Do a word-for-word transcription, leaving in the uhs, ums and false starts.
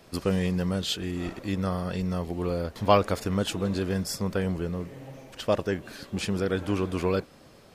Zupełnie inny mecz i inna, inna w ogóle walka w tym meczu będzie, więc no tak jak mówię, no w czwartek musimy zagrać dużo, dużo lepiej.